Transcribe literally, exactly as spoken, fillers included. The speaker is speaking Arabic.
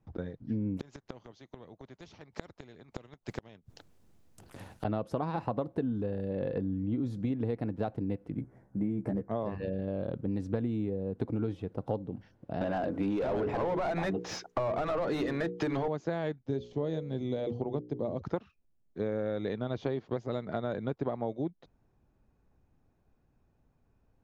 امم ميتين وستة وخمسين كيلو، وكنت تشحن كارت للانترنت كمان. انا بصراحه حضرت اليو اس بي اللي هي كانت بتاعه النت دي دي كانت اه آه، بالنسبه لي آه، تكنولوجيا تقدم. انا دي اول حاجه هو بقى النت، اه انا رايي النت ان هو ساعد شويه ان ال- الخروجات تبقى اكتر. آه، لان انا شايف مثلا انا النت بقى موجود